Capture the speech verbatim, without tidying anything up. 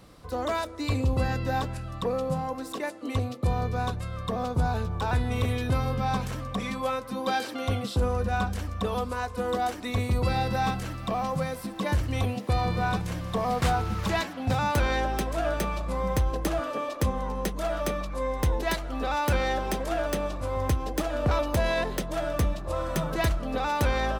Interrupt the weather, will always get me in cover, cover. I need lover, we want to watch me in shoulder. No matter of the weather, always you get me in cover, cover. Check nowhere, check nowhere, check nowhere.